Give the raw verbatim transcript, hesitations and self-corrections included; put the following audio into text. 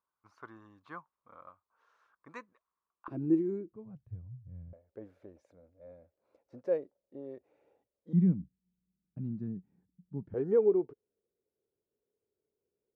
무슨 소리죠? 어. 근데 안 늙을 것 같아요. 예. 베이비페이스는 예. 진짜 이 이름 아니 이제 뭐 별명으로